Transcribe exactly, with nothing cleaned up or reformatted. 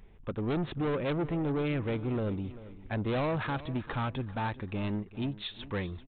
but the winds blow everything away regularly, and they all have to be carted back again each spring.